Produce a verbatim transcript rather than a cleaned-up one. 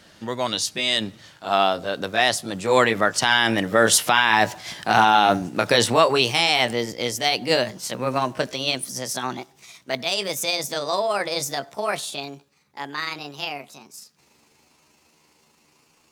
We're going to spend uh, the, the vast majority of our time in verse five uh, because what we have is, is that good. So we're going to put the emphasis on it. But David says, the Lord is the portion of mine inheritance.